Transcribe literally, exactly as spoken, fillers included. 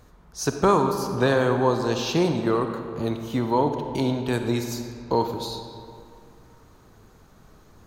Suppose there was a Shane York and he walked into this office.